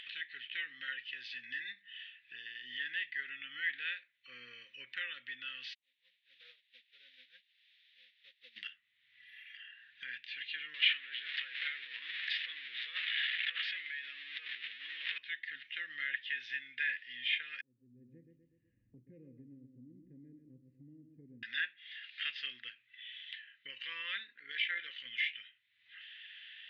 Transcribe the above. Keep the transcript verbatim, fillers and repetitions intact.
Türk Kültür Merkezi'nin e, yeni görünümüyle e, opera binasının temel atma törenine e, katıldı. Evet, Türkiye Cumhurbaşkanı Recep Tayyip Erdoğan İstanbul'da Taksim Meydanı'nda bulunan Atatürk Kültür Merkezi'nde inşa edilecek opera binasının temel atma törenine katıldı. Vakal ve şöyle konuştu.